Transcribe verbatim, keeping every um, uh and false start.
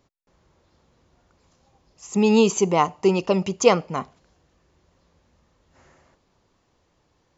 смени себя ты некомпетентна